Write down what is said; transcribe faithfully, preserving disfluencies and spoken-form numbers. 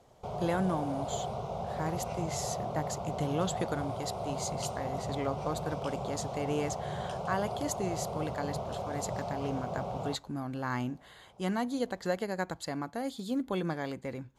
Πλέον όμως, χάρη στις εντελώς πιο οικονομικές πτήσεις στις low cost αεροπορικές εταιρείες, αλλά και στις πολύ καλές προσφορές σε καταλύματα που βρίσκουμε online, η ανάγκη για ταξιδάκια κακά τα ψέματα έχει γίνει πολύ μεγαλύτερη.